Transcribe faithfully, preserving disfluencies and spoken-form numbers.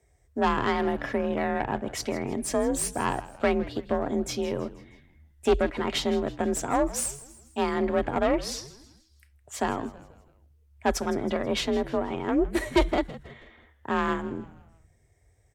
that I am a creator of experiences that bring people into deeper connection with themselves and with others. So that's one iteration of who I am. um,